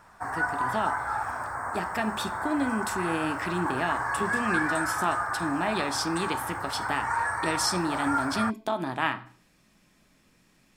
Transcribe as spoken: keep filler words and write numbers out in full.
그래서 약간 비꼬는 투의 글인데요. 조국 민정수석 정말 열심히 일했을 것이다. 열심히 일한 당신 떠나라.